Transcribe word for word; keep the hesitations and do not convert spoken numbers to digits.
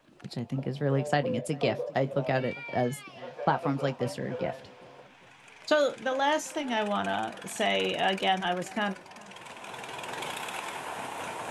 which I think is really exciting. It's a gift. I look at it as platforms like this are a gift. So the last thing I want to say, again, I was kind of